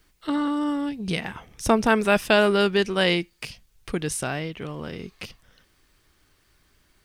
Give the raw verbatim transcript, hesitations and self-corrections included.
Uh, yeah. Sometimes I felt a little bit like put aside or like